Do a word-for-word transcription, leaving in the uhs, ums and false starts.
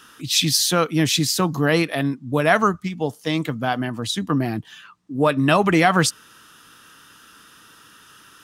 she's so, you know, she's so great. And whatever people think of Batman versus Superman, what nobody ever